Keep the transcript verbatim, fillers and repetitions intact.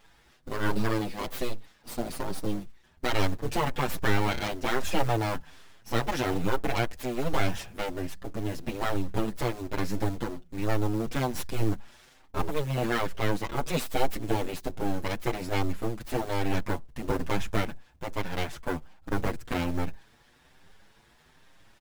nádherných vecí súviselo s nimi. Marian Kučerka spája aj ďalšie mená. Zadržali ho pri akcii Judáš v jednej skupine s bývalým policajným prezidentom Milanom Lučanským. Obvinili ho aj v kauze Očistec, kde vystupujú viacerí známi funkcionári ako Tibor Gašpar, Peter Hraško, Robert Kramer.